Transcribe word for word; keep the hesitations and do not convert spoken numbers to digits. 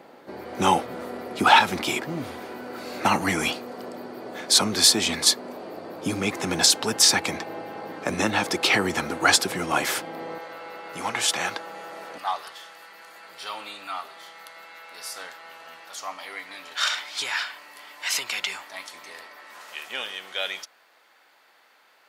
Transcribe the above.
No, you haven't, Gabe. Not really. Some decisions, you make them in a split second, and then have to carry them the rest of your life. You understand? Knowledge. Joni knowledge. Yes, sir. That's why I'm an Earring Ninja. Yeah, I think I do. Thank you, Gabe. Yeah, you don't even got any...